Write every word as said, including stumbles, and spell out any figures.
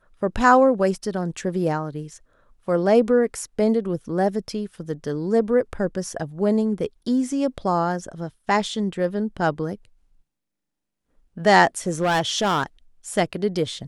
for power wasted on trivialities, for labor expended with levity for the deliberate purpose of winning the easy applause of a fashion-driven public. That's His Last Shot, second edition.